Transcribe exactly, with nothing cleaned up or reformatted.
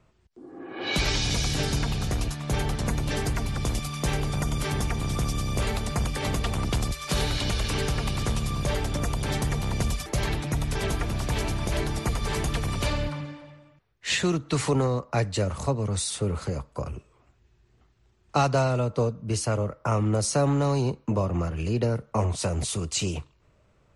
Shurtufuna ajjar khabar surxi oqqol. Adalatot bisarar amna samnoi bormar lider Aung San Suu Kyi.